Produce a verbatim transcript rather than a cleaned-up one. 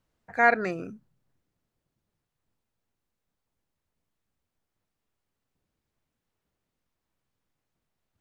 carne.